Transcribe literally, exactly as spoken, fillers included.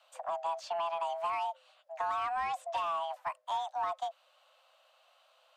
I bet she made it a very glamorous day for eight lucky